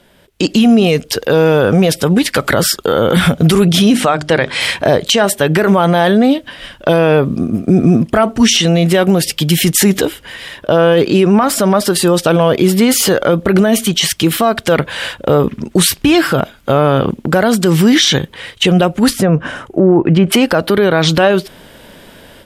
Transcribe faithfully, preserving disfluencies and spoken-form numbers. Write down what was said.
и имеет место быть как раз другие факторы, часто гормональные, пропущенные диагностики дефицитов и масса-масса всего остального. И здесь прогностический фактор успеха гораздо выше, чем, допустим, у детей, которые рождаются